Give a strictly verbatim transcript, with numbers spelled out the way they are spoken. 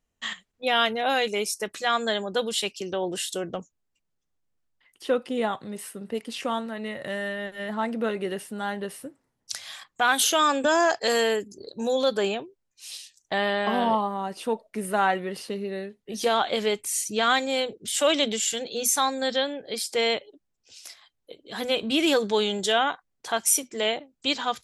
Yani öyle işte planlarımı da bu şekilde oluşturdum. Çok iyi yapmışsın. Peki şu an hani e, hangi bölgedesin, neredesin? Ben şu anda e, Muğla'dayım. E, Aa, çok güzel bir şehir. Ya evet, yani şöyle düşün, insanların işte hani bir yıl boyunca taksitle bir hafta